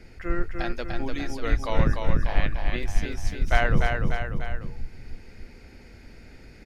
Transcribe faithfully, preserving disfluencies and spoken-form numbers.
and the police were called and Missus Barrow